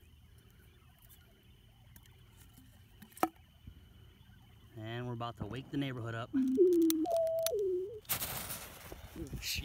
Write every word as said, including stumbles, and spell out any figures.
And we're about to wake the neighborhood up.